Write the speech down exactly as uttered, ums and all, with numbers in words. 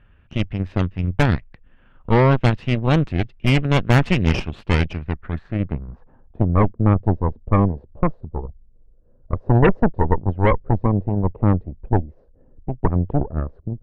keeping something back, or that he wanted, even at that initial stage of the proceedings, to make matters as plain as possible, a solicitor that was representing the county police began to ask me